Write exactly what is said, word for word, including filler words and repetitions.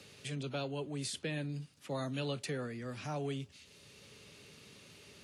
About what we spend for our military or how we